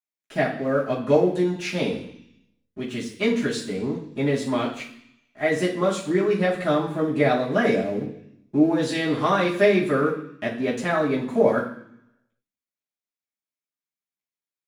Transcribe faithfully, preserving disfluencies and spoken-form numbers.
Kepler a golden chain, which is interesting inasmuch as it must really have come from Galileo, who was in high favor at the Italian court.